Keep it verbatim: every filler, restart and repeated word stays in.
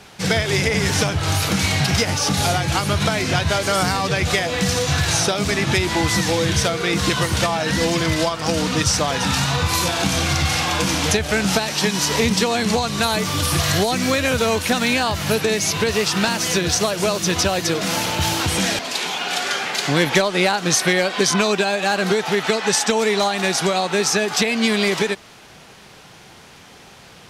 Barely here, so yes, I'm amazed. I don't know how they get so many people supporting so many different guys all in one hall this size. Different factions enjoying one night. One winner though coming up for this British Masters light welter title. We've got the atmosphere, there's no doubt, Adam Booth. We've got the storyline as well. There's uh, genuinely a bit of